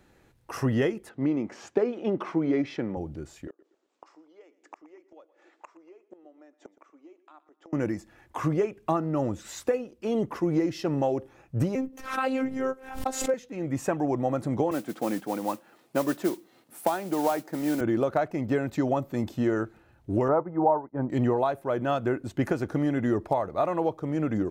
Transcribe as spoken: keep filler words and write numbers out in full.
Create, meaning stay in creation mode this year. Create, create what? Create the momentum, create opportunities, create unknowns. Stay in creation mode the entire year, especially in December with momentum going into twenty twenty-one. Number two, find the right community. Look, I can guarantee you one thing here. Wherever you are in, in your life right now, there, it's because of the community you're part of. I don't know what community you're